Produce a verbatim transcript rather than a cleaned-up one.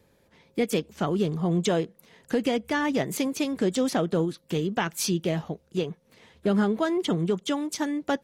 一直否認控罪。佢嘅家人聲稱佢遭受到幾百次嘅酷刑。楊恆均從獄中親筆